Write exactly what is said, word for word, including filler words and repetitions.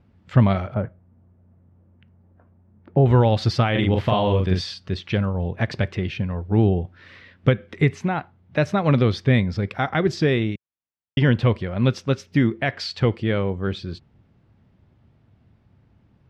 from a, a overall society will follow this this general expectation or rule, but it's not. That's not one of those things. Like I, I would say here in Tokyo, and let's let's do X Tokyo versus